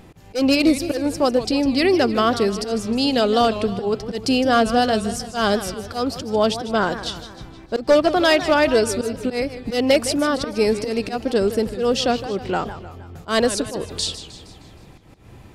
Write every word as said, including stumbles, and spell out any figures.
Indeed, his presence for the team during the matches does mean a lot to both the team as well as his fans who comes to watch the match. But Kolkata Knight Riders will play their next match against Delhi Capitals in Firozshah Kotla. Ines report.